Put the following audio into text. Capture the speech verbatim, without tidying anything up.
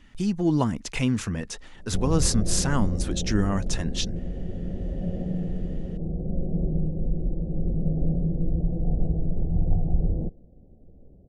Feeble light came from it, as well as some sounds which drew our attention.